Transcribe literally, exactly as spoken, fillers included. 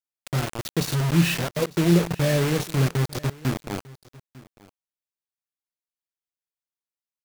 Uh, it's just a new show. It's all at various levels of people.